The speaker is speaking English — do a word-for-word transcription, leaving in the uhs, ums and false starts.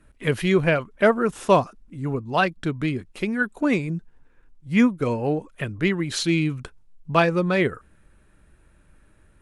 If you have ever thought you would like to be a king or queen, you go and be received by the mayor.